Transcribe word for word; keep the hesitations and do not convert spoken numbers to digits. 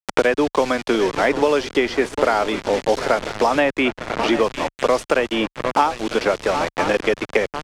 stredu komentujú najdôležitejšie správy o ochrane planéty, životnom prostredí a udržateľnej energetike.